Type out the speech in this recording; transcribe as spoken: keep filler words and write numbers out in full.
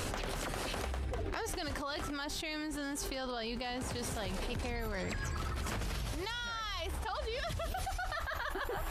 I'm just gonna collect mushrooms in this field while you guys just like take care of work. Nice! Told you!